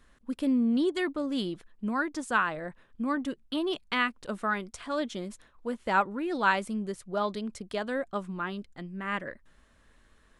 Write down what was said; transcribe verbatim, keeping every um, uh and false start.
We can neither believe, nor desire, nor do any act of our intelligence without realizing this welding together of mind and matter.